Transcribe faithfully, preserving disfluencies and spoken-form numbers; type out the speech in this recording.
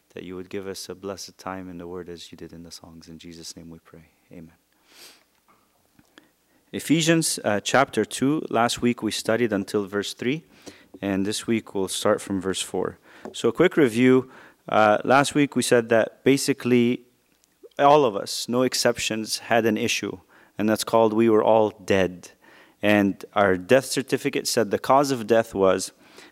that you would give us a blessed time in the Word as you did in the songs. In Jesus' name we pray. Amen. Ephesians uh, chapter two. Last week we studied until verse three, and this week we'll start from verse four. So a quick review. Uh, last week we said that basically all of us, no exceptions, had an issue, and that's called we were all dead. And our death certificate said the cause of death was